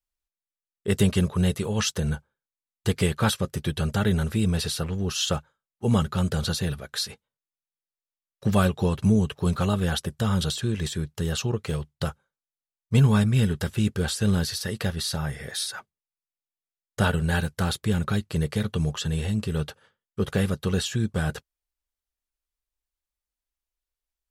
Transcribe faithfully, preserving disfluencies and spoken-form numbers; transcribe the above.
Etenkin kun neiti Austen tekee kasvattitytön tarinan viimeisessä luvussa oman kantansa selväksi. Kuvailkoot muut kuinka laveasti tahansa syyllisyyttä ja surkeutta, minua ei miellytä viipyä sellaisissa ikävissä aiheissa. Tahdon nähdä taas pian kaikki ne kertomukseni henkilöt, jotka eivät ole syypäät